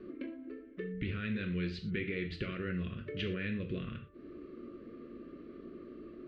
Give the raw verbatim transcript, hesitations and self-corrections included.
Behind them was Big Abe's daughter-in-law, Joanne LeBlanc.